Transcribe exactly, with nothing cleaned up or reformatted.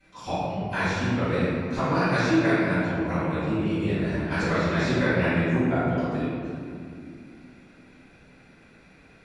ของอาชีพเราเล่นคำว่าอาชีพการงานของเราในที่นี้เนี่ยนะฮะอาจจะหมายถึงอาชีพการงานในรูปแบบปกติ